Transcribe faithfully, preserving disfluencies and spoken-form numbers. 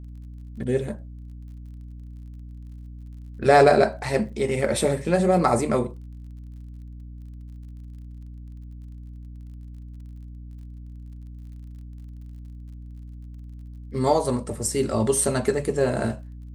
غيرها. لا لا لا، هيب... يعني هيبقى شكلنا شبه المعازيم قوي. معظم التفاصيل اه، بص انا كده كده